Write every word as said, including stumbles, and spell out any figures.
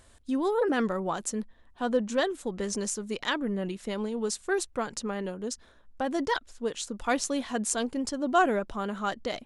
You will remember, Watson, how the dreadful business of the Abernethy family was first brought to my notice by the depth which the parsley had sunk into the butter upon a hot day.